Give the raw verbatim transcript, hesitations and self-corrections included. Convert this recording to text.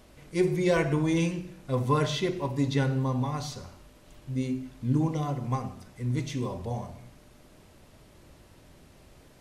if we are doing a worship of the Janma Masa, the lunar month in which you are born,